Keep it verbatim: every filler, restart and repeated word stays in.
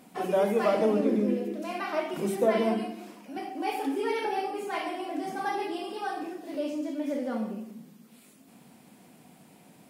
अंदाज में बातें बोलती थी। तो मैं हर किसी से स्माइल करके मैं मैं सब्जी वाले भैया को भी स्माइल करके मिलती हूँ। इसका मतलब ये नहीं कि मैं उनके रिलेशनशिप में चली जाऊंगी।